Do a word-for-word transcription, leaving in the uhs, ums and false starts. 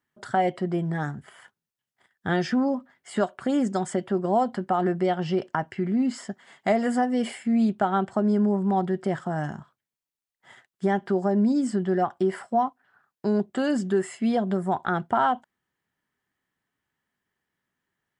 traite des nymphes. Un jour, surprises dans cette grotte par le berger Apulus, elles avaient fui par un premier mouvement de terreur. Bientôt remises de leur effroi, honteuses de fuir devant un pâtre,